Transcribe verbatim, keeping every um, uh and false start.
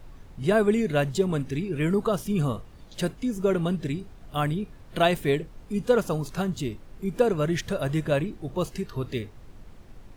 यावेळी राज्यमंत्री रेणुका सिंह, छत्तीसगड मंत्री आणि ट्रायफेड इतर संस्थांचे इतर वरिष्ठ अधिकारी उपस्थित होते.